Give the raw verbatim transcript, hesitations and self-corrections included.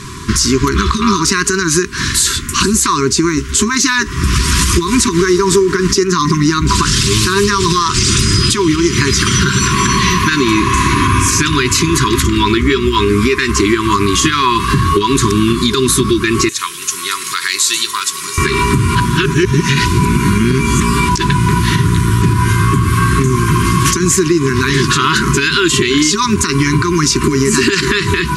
机会。那空投现在真的是很少有机会，除非现在王虫的移动速度跟尖长筒一样快，当然这样的话就有点太强。那你身为清朝虫王的愿望，耶诞节愿望，你需要王虫移动速度跟尖茶王虫一样快，还是异化虫的飞？真是令人难以置信，只能二选一。希望展元跟我一起过耶诞节。